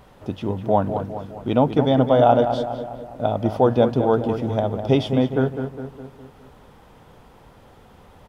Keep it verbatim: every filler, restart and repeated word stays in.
that you were born with. We don't give antibiotics uh, before dental work if you have a pacemaker,